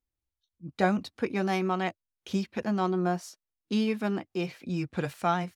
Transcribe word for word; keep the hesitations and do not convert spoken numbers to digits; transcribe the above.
Don't put your name on it. Keep it anonymous. Even if you put a five